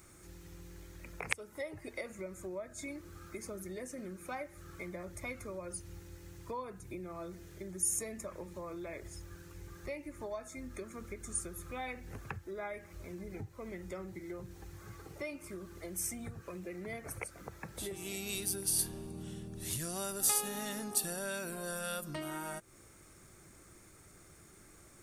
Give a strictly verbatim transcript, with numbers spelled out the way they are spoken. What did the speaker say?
So thank you everyone for watching. This was the lesson in five, and our title was God in all in the center of our lives. Thank you for watching. Don't forget to subscribe, like, and leave a comment down below. Thank you, and see you on the next lesson. Jesus, you're the center of my